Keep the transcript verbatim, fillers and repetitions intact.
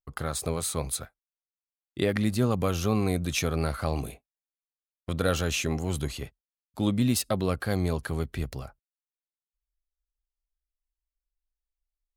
красного солнца и оглядел обожженные до черна холмы. В дрожащем воздухе клубились облака мелкого пепла.